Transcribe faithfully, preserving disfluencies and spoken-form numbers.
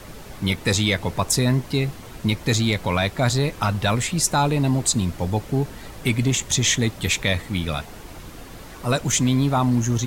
Někteří jako pacienti, někteří jako lékaři a další stáli nemocným po boku, i když přišly těžké chvíle. Ale už nyní vám můžu říct,